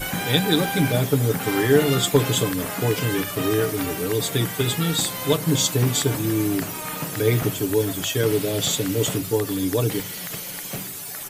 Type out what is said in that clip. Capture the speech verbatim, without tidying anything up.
Andy, looking back on your career, let's focus on the portion of your career in the real estate business. What mistakes have you made that you're willing to share with us? And most importantly, what have you